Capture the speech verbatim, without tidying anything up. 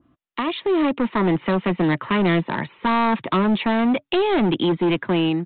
Ashley high-performance sofas and recliners are soft, on-trend, and easy to clean.